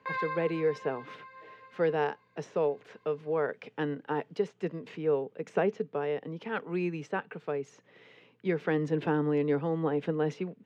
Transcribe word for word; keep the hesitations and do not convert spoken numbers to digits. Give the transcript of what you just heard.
have to ready yourself for that assault of work. And I just didn't feel excited by it. And you can't really sacrifice your friends and family and your home life unless you